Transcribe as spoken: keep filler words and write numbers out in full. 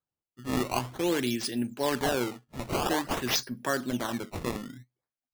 The authorities in Bordeaux searched his compartment on the plane.